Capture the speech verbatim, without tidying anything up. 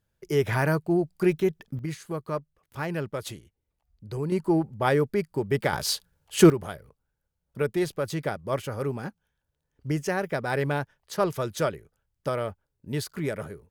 एघारको क्रिकेट विश्वकप फाइनलपछि धोनीको बायोपिकको विकास सुरु भयो र त्यसपछिका वर्षहरूमा विचारका बारेमा छलफल चल्यो तर निष्क्रिय रह्यो।